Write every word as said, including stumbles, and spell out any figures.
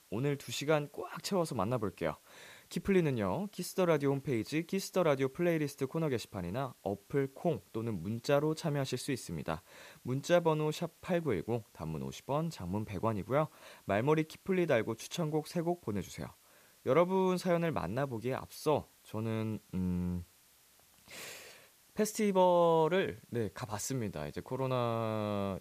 오늘 두 시간 꽉 채워서 만나볼게요. 키플리는요, 키스더라디오 홈페이지 키스더라디오 플레이리스트 코너 게시판이나 어플 콩 또는 문자로 참여하실 수 있습니다. 문자 번호 샵 팔구일공, 단문 오십 원, 장문 백 원이고요. 말머리 키플리 달고 추천곡 세 곡 보내주세요. 여러분 사연을 만나보기에 앞서 저는 음... 페스티벌을 네 가봤습니다. 이제 코로나